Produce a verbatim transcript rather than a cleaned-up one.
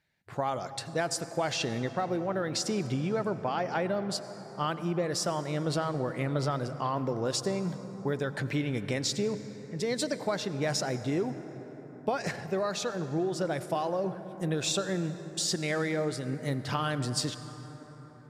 product? That's the question. And you're probably wondering, Steve, do you ever buy items on eBay to sell on Amazon where Amazon is on the listing, where they're competing against you? And to answer the question, yes, I do. But there are certain rules that I follow, and there's certain scenarios and, and times and situations